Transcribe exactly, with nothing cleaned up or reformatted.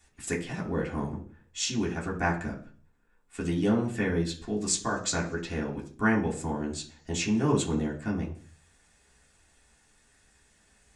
If the cat were at home, she would have her backup. For the young fairies pull the sparks out of her tail with bramble thorns, and she knows when they are coming.